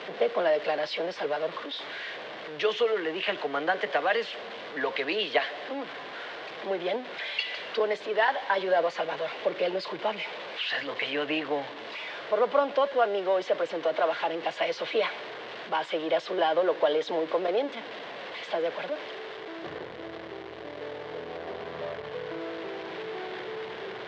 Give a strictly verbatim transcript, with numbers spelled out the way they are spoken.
Con la declaración de Salvador Cruz. Yo solo le dije al comandante Tavares lo que vi y ya. Mm, muy bien. Tu honestidad ha ayudado a Salvador, porque él no es culpable. Pues es lo que yo digo. Por lo pronto, tu amigo hoy se presentó a trabajar en casa de Sofía. Va a seguir a su lado, lo cual es muy conveniente. ¿Estás de acuerdo?